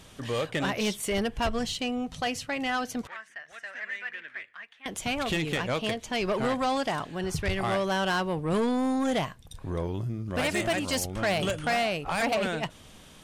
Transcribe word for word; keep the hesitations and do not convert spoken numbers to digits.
your book, and uh, it's, it's in a publishing place right now. It's in process. What's so the name going to be? I can't tell Kin you. Kin, I okay. can't tell you, but All we'll right. roll it out when it's ready to All roll right. out. I will roll it out. Rolling, rolling. But everybody rolling, just rolling. pray, Let, pray, I pray. Wanna,